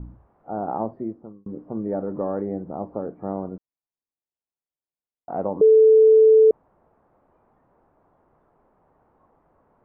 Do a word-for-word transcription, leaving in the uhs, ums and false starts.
uh, I'll see some some of the other Guardians. I'll start throwing. I don't.